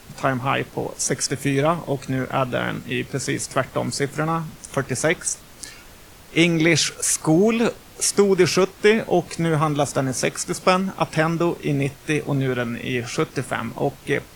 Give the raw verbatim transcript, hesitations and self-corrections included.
time high på sextiofyra och nu är den i precis tvärtom siffrorna, fyrtiosex. English School stod i sjuttio och nu handlas den i sextio spänn. Attendo i nittio och nu är den i sjuttiofem. Och